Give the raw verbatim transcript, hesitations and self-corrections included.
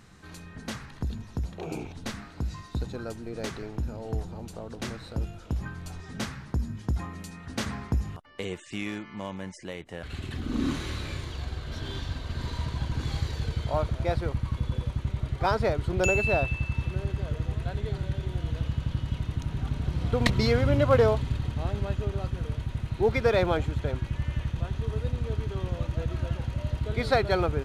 Such a lovely writing. Oh, I'm proud of myself. A few moments later. और कैसे हो? कहाँ से है? सुंदरनगर से आए? तुम डीएवी में नहीं पढ़े हो? हाँ, हिमांशु के पास में। वो किधर है हिमांशु इस टाइम? हिमांशु पता नहीं, अभी तो किस साइड चलना फिर?